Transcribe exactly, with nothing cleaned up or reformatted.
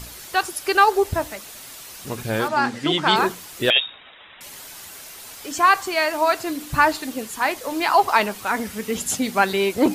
Das ist genau gut, perfekt. Okay. Aber wie, Luca, wie, ja. ich hatte ja heute ein paar Stündchen Zeit, um mir auch eine Frage für dich zu überlegen.